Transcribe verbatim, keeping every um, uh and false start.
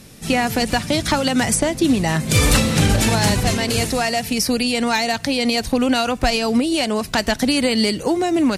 في التحقيق حول مأساة منى. وثمانية آلاف سوري وعراقي يدخلون أوروبا يوميا وفق تقرير للأمم المتحدة.